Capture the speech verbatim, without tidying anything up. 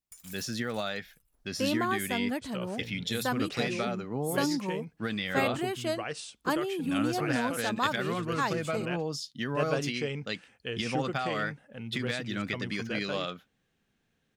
this is your life. This is your duty. If you just would have played by the rules, Rhaenyra, none of this would have happened. If everyone would have played by the rules, you're royalty. Like, you have all the power. Too bad you don't get the people that you love.